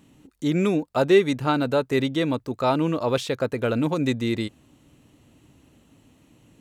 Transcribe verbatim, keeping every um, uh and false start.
ಇನ್ನೂ ಅದೇ ವಿಧಾನದ ತೆರಿಗೆ ಮತ್ತು ಕಾನೂನು ಅವಶ್ಯಕತೆಗಳನ್ನು ಹೊಂದಿದ್ದೀರಿ.